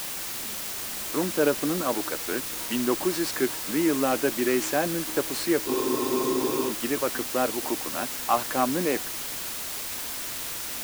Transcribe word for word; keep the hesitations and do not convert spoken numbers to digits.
Rum tarafının avukatı, bin dokuz yüz kırklı yıllarda bireysel mülk tapusu yapıldığı ilgili vakıflar hukukuna, ahkamlı nev